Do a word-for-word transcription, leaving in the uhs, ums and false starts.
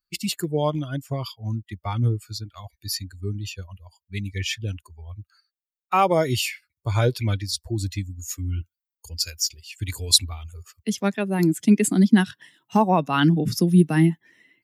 wichtig geworden einfach und die Bahnhöfe sind auch ein bisschen gewöhnlicher und auch weniger schillernd geworden. Aber ich behalte mal dieses positive Gefühl grundsätzlich für die großen Bahnhöfe. Ich wollte gerade sagen, es klingt jetzt noch nicht nach Horrorbahnhof, so wie bei